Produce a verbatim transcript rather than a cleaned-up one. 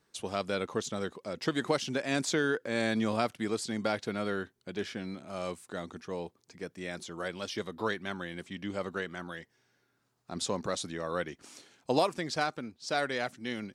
So we'll have that, of course, another uh, trivia question to answer, and you'll have to be listening back to another edition of Ground Control to get the answer right, unless you have a great memory. And if you do have a great memory, I'm so impressed with you already. A lot of things happened Saturday afternoon